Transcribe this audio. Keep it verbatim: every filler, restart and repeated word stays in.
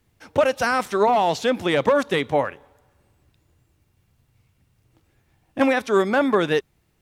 But it's, after all, simply a birthday party. And we have to remember that